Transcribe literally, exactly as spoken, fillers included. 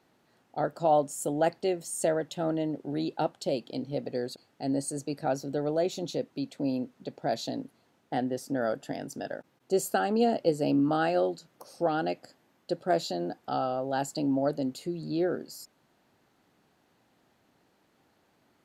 are called selective serotonin reuptake inhibitors, and this is because of the relationship between depression and this neurotransmitter. Dysthymia is a mild, chronic depression uh, lasting more than two years.